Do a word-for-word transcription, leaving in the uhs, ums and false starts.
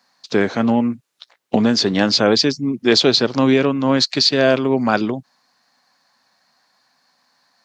te dejan un, una enseñanza. A veces eso de ser noviero no es que sea algo malo,